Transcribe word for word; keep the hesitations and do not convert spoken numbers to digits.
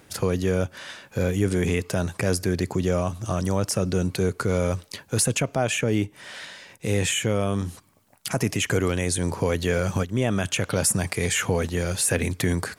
hogy jövő héten kezdődik ugye a, a nyolcaddöntők összecsapásai, és hát itt is körülnézünk, hogy, hogy milyen meccsek lesznek, és hogy szerintünk